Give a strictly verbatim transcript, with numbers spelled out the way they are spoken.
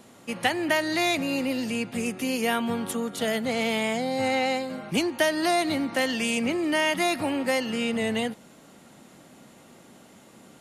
ತಂದಲ್ಲೇ ನೀನಿಲ್ಲಿ ಪ್ರೀತಿಯ ಮುನ್ಸೂಚನೆ ನಿಂತಲ್ಲೇ ನಿಂತಲ್ಲಿ ನಿನ್ನದೇ ಗುಂಗಲ್ಲಿ ನೆನೆ